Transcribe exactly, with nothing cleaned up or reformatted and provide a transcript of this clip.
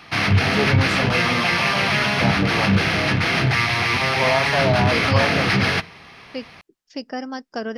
मुझे नहीं समझ नहीं थोड़ा सा यार फिक्र मत करो।